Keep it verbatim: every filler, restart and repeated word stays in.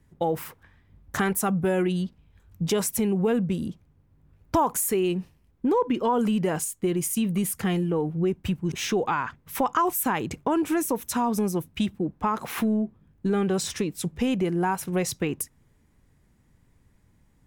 of Canterbury, Justin Welby, talk say, no be all leaders they receive this kind love where people show are. For outside, hundreds of thousands of people park full London street to pay their last respect